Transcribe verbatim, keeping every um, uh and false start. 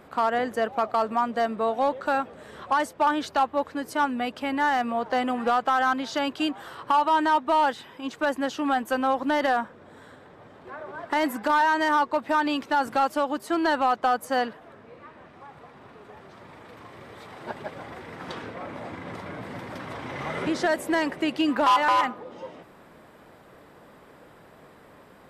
Քարել ձերբակալման դեմ բողոքը, այս պահին շտապօգնության մեքենա է մոտենում դատարանի շենքին, հավանաբար, ինչպես նշում են ծնողները, հենց Գայանե Հակոբյանի ինքնազգացողությունն է վատացել։ Հիշեցնենք տիկին Գայանեն